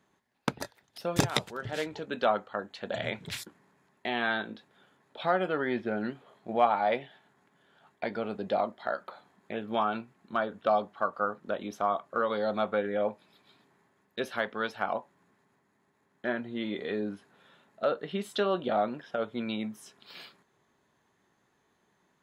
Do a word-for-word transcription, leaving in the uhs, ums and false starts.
So yeah, we're heading to the dog park today, and part of the reason why I go to the dog park is, one, my dog Parker that you saw earlier in the video is hyper as hell, and he is, uh, he's still young, so he needs